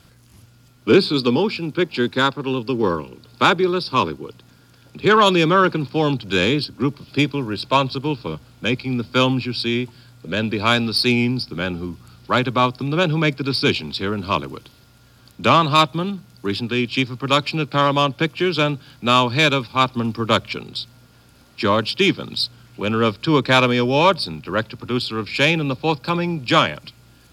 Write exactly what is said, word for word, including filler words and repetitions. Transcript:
This is the motion picture capital of the world, fabulous Hollywood. And here on the American Forum today is a group of people responsible for making the films you see, the men behind the scenes, the men who write about them, the men who make the decisions here in Hollywood. Don Hartman, recently chief of production at Paramount Pictures and now head of Hartman Productions. George Stevens, winner of two Academy Awards and director-producer of Shane and the forthcoming Giant.